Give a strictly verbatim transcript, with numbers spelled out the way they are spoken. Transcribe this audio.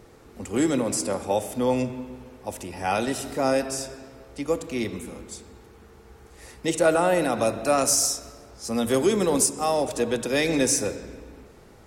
und rühmen uns der Hoffnung auf die Herrlichkeit, die Gott geben wird. Nicht allein aber das, sondern wir rühmen uns auch der Bedrängnisse,